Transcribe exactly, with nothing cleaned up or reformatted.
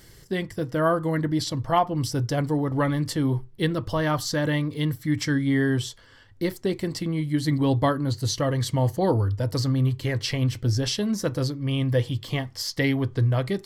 think that there are going to be some problems that Denver would run into in the playoff setting in future years if they continue using Will Barton as the starting small forward. That doesn't mean he can't change positions. That doesn't mean that he can't stay with the Nuggets